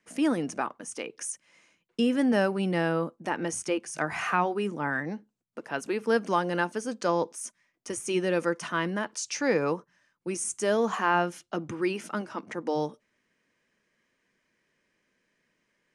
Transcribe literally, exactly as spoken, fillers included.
feelings about mistakes. Even though we know that mistakes are how we learn, because we've lived long enough as adults to see that over time that's true, we still have a brief, uncomfortable